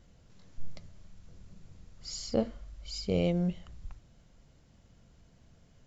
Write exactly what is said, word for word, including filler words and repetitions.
с семь